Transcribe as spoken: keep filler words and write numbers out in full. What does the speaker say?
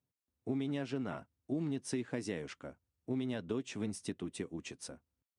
У меня жена, умница и хозяюшка, у меня дочь в институте учится.